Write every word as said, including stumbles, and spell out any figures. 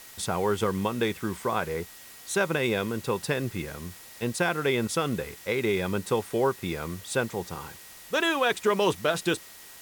Hours are Monday through Friday, seven a m until ten p m, and Saturday and Sunday, eight a m until four p m Central Time. The new Extra Most Bestest